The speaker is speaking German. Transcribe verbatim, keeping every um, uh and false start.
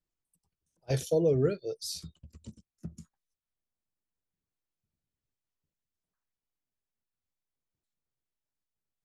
I follow rivers.